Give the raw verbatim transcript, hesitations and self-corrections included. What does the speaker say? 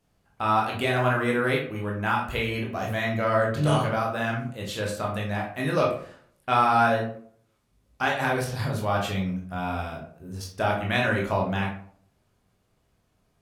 Uh, again, I want to reiterate, we were not paid by Vanguard to no. talk about them. It's just something that, and look, uh, I, I was I was watching uh, this documentary called Mac